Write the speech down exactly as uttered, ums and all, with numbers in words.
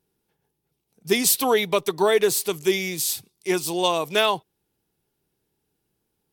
These three, but the greatest of these is love. Now,